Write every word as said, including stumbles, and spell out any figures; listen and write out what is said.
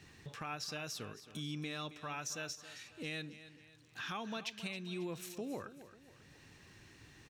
process or email process, and how much can you afford?